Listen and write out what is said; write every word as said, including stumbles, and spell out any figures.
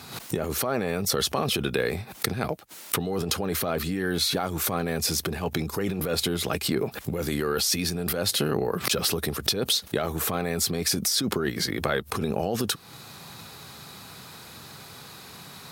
Yahoo Finance, our sponsor today, can help. For more than twenty-five years, Yahoo Finance has been helping great investors like you. Whether you're a seasoned investor or just looking for tips, Yahoo Finance makes it super easy by putting all the... T-